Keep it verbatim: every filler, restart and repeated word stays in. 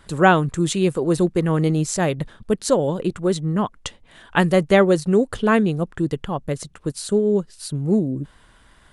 round to see if it was open on any side, but saw it was not, and that there was no climbing up to the top, as it was so smooth.